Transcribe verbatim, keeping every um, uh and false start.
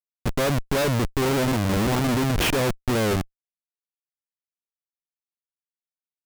Blood fled before them on the winding shelf road.